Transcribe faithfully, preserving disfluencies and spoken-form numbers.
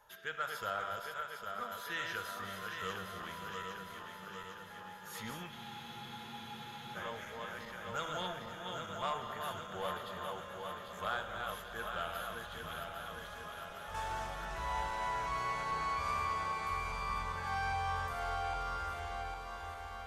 Despedaçadas, não seja assim tão ruim. Se um não, não há um mal que suporte vários pedaços de nada.